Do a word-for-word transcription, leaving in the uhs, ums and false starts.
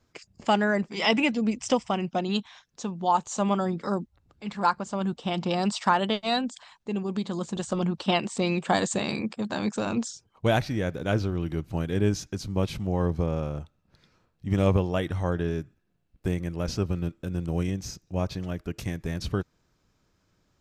funner and I think it would be still fun and funny to watch someone or or interact with someone who can't dance, try to dance, than it would be to listen to someone who can't sing, try to sing, if that makes sense. Well, actually, yeah, that, that is a really good point. It is. It's much more of a, you know, of a lighthearted thing and less of an an annoyance watching like the can't dance person.